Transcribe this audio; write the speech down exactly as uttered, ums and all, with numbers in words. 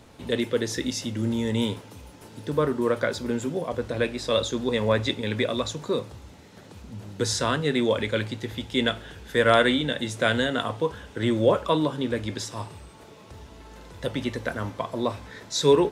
daripada seisi dunia ni. Itu baru dua rakaat sebelum subuh, apatah lagi salat subuh yang wajib yang lebih Allah suka. Besarnya reward dia. Kalau kita fikir nak Ferrari, nak istana, nak apa, reward Allah ni lagi besar. Tapi kita tak nampak. Allah suruh